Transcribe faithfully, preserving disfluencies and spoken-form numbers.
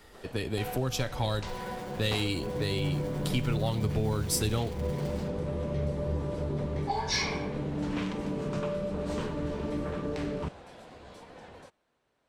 They they forecheck hard. They they keep it along the boards. They don't.